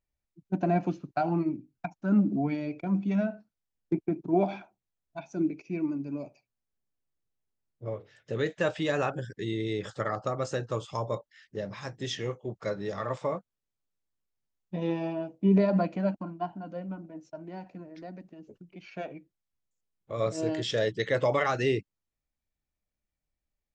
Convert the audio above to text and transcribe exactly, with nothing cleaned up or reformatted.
التنافس والتعاون أحسن، وكان فيها فكرة روح أحسن بكثير من دلوقتي. اه طب انت في العاب اخ- إيه اخترعتها مثلا انت واصحابك، يعني محدش غيركم كان يعرفها؟ آه، في لعبة كده كنا احنا دايما بنسميها كده لعبة السلك الشائك. اه سلك آه، الشاي دي كانت عباره عن ايه؟